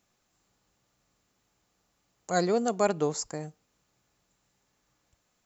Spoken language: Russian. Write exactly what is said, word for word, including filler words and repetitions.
алена бардовская